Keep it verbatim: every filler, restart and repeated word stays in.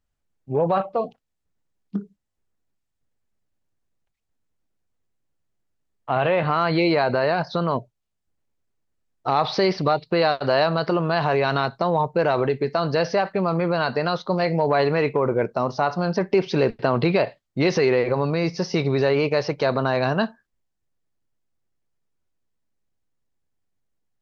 वो बात तो। अरे हाँ, ये याद आया, सुनो। आपसे इस बात पे याद आया, मतलब मैं हरियाणा आता हूँ, वहां पे राबड़ी पीता हूँ जैसे आपकी मम्मी बनाते हैं ना, उसको मैं एक मोबाइल में रिकॉर्ड करता हूँ और साथ में उनसे टिप्स लेता हूँ, ठीक है। ये सही रहेगा, मम्मी इससे सीख भी जाएगी कैसे क्या बनाएगा, है ना।